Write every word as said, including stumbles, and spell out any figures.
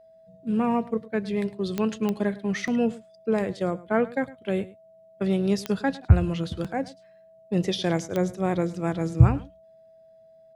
No, próbka dźwięku z włączoną korektą szumów. W tle działa pralka, której pewnie nie słychać, ale może słychać. Więc jeszcze raz, raz, dwa, raz, dwa, raz, dwa.